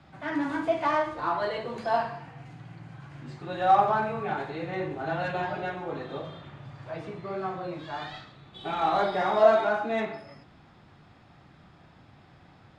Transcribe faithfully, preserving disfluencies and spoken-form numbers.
नमस्ते सर। अस्सलाम वालेकुम सर। इसको तो जवाब आ क्यों क्या तेरे अलग अलग लैंग्वेज में बोले तो ऐसी बोलना बोली सर। हाँ और क्या हो रहा क्लास में?